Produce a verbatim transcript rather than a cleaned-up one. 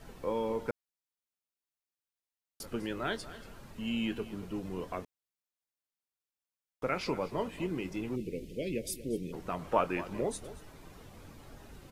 э, вспоминать, и такой думаю, а хорошо, в одном фильме «День выборов два» я вспомнил, там падает мост,